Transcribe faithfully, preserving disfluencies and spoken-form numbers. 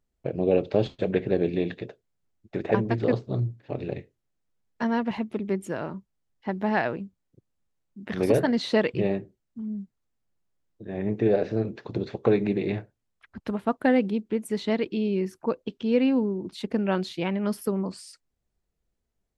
ما جربتهاش قبل كده بالليل كده. انت بتحب البيتزا اعتقد اصلا ولا ايه؟ انا بحب البيتزا، اه بحبها قوي، بخصوصا بجد؟ الشرقي. يعني مم. يعني انت اساسا انت كنت بتفكري تجيبي ايه؟ كنت بفكر اجيب بيتزا شرقي، سجق كيري وتشيكن رانش، يعني نص ونص.